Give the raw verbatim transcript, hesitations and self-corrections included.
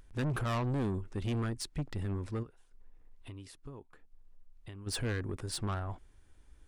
Then Karl knew that he might speak to him of Lilith, and he spoke, and was heard with a smile.